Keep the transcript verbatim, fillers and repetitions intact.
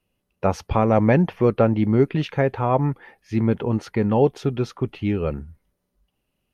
Das Parlament wird dann die Möglichkeit haben, sie mit uns genau zu diskutieren.